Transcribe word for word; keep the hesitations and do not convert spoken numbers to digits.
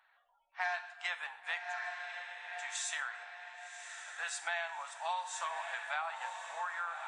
had given victory to Syria. This man was also a valiant warrior.